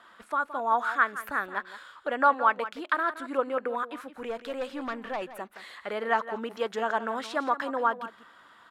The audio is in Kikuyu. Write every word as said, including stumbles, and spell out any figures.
baba wao Hansanga uria no mwandiki aratugirwo ni undu wa ibuku riake ria Human Rights rĩrĩa rĩrakumithia njũragano cia mwaka-inĩ wa